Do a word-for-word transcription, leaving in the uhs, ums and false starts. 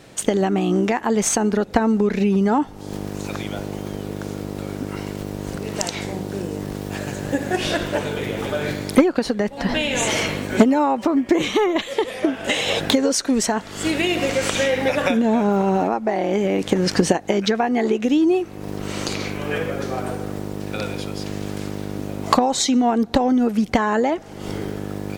Stella Menga, Alessandro Tamburrino. Arriva. E io cosa ho detto? Pompeo. Eh no, Pompeo. Chiedo scusa. Si vede che fermi. No, vabbè, chiedo scusa. Eh, Giovanni Allegrini. Cosimo Antonio Vitale.